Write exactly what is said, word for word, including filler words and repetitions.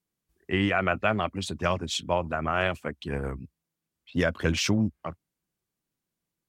Et à Matane, en plus, le théâtre est sur le bord de la mer. Fait que, euh, puis après le show,